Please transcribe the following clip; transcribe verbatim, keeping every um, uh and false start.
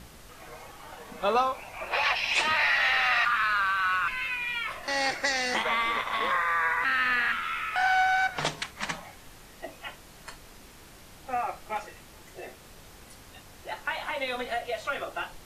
Hello? Oh, classic. Yeah. Hi, hi Naomi. Uh, yeah, sorry about that.